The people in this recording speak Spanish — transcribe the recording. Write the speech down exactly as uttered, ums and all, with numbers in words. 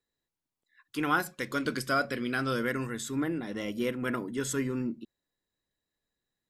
Aquí nomás te cuento que estaba terminando de ver un resumen de ayer. Bueno, yo soy un